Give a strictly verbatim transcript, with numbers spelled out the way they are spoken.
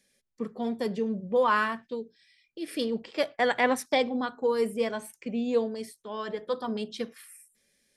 por conta de um boato. Enfim, o que que, elas pegam uma coisa e elas criam uma história totalmente